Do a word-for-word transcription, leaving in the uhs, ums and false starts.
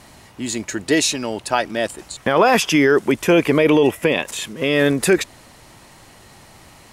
using traditional type methods. Now last year we took and made a little fence and took